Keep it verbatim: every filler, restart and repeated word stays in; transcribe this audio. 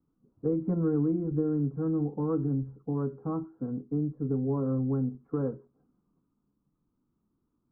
They can release their internal organs or a toxin into the water when stressed.